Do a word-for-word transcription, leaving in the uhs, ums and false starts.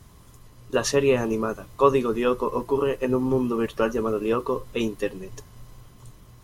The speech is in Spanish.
La serie animada "Código Lyoko" ocurre en un mundo virtual llamado Lyoko e Internet.